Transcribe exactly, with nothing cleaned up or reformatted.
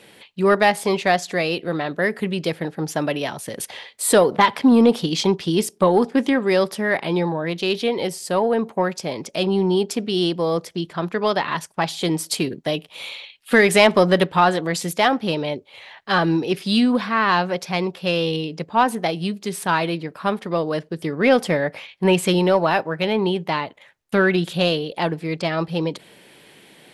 Your best interest rate, remember, could be different from somebody else's. So that communication piece, both with your realtor and your mortgage agent, is so important. And you need to be able to be comfortable to ask questions too. Like, for example, the deposit versus down payment. Um, if you have a ten K deposit that you've decided you're comfortable with with your realtor, and they say, you know what, we're going to need that thirty K out of your down payment